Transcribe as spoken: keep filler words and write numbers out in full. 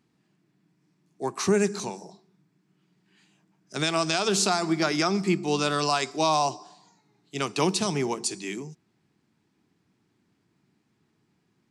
or critical. And then on the other side, we got young people that are like, well, you know, don't tell me what to do.